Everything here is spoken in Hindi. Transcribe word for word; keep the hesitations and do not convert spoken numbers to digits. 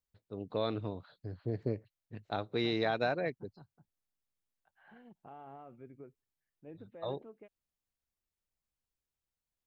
तुम कौन हो? आपको ये याद आ रहा है कुछ? हाँ हाँ बिल्कुल। नहीं तो पहले आओ। तो क्या।